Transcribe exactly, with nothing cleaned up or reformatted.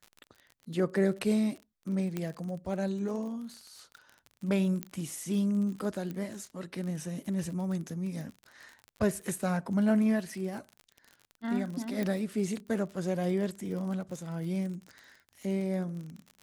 Yo creo que me iría como para los veinticinco tal vez, porque en ese, en ese momento de mi vida, pues estaba como en la universidad, digamos que Ujú. era difícil, pero pues era divertido, me la pasaba bien. em,